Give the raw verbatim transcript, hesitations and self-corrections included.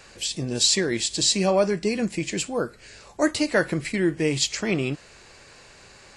in this series to see how other datum features work, or take our computer-based training